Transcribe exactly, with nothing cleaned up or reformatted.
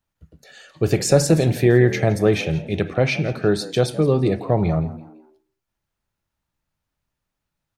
With excessive inferior translation, a depression occurs just below the acromion.